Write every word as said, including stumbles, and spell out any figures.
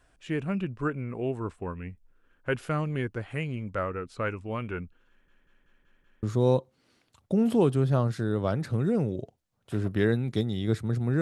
She had hunted Britain over for me, had found me at the hanging bout outside of London. 就是说，工作就像是完成任务，就是别人给你一个什么什么任务。